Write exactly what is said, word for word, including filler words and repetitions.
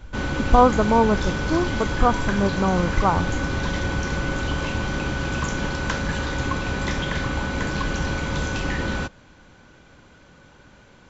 He paused a moment or two, but Prosper made no reply.